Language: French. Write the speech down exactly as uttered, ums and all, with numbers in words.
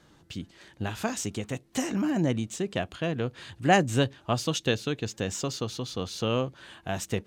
Puis l'affaire, c'est qu'elle était tellement analytique après, là. Vlad disait « Ah, ça, j'étais sûr que c'était ça, ça, ça, ça, ça. Euh, c'était